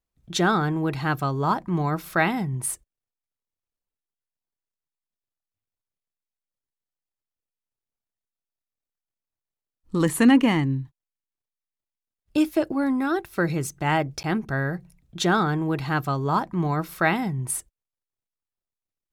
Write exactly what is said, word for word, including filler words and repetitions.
John would have a lot more friends. Listen again. If it were not for his bad temper, John would have a lot more friends.